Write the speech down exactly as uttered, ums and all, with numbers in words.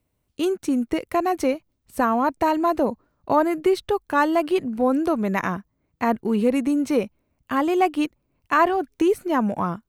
ᱤᱧ ᱪᱤᱱᱛᱟᱹᱜ ᱠᱟᱱᱟ ᱡᱮ ᱥᱟᱶᱟᱨ ᱛᱟᱞᱢᱟ ᱫᱚ ᱚᱱᱤᱨᱫᱤᱥᱴᱚ ᱠᱟᱞ ᱞᱟᱹᱜᱤᱫ ᱵᱚᱱᱫᱚ ᱢᱮᱱᱟᱜᱼᱟ ᱟᱨ ᱩᱭᱦᱟᱹᱨ ᱤᱫᱟᱹᱧ ᱡᱮ ᱟᱞᱮ ᱞᱟᱹᱜᱤᱫ ᱟᱨᱦᱚᱸ ᱛᱤᱥ ᱧᱟᱢᱚᱜᱼᱟ ᱾